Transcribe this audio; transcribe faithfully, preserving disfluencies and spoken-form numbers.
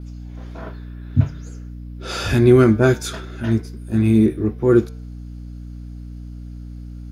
And he went back to, and he, and he reported